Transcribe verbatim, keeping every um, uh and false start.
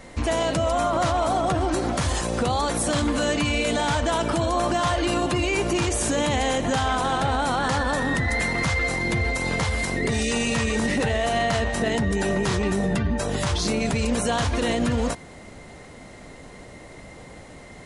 Kad sem verjela, da koga ljubiti se da, in hrepenim živim za trenutek.